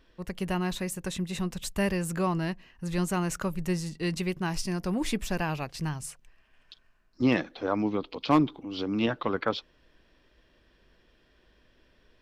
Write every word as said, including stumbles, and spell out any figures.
Bo takie dane sześćset osiemdziesiąt cztery zgony związane z kowid dziewiętnaście, no to musi przerażać nas. Nie, to ja mówię od początku, że mnie jako lekarza